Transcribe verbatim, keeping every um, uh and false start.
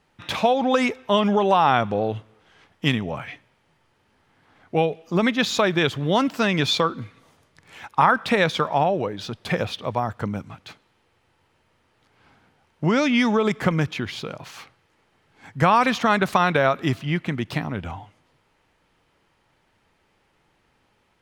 totally unreliable anyway. Well, let me just say this. One thing is certain. Our tests are always a test of our commitment. Will you really commit yourself? God is trying to find out if you can be counted on.